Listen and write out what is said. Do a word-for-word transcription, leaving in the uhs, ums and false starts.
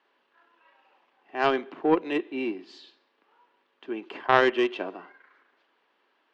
how important it is to encourage each other.